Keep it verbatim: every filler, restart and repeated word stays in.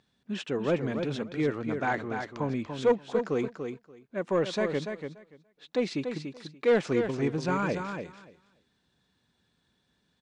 Mister Redmond disappeared from the back of his pony so quickly that for a second Stacy could scarcely believe his eyes.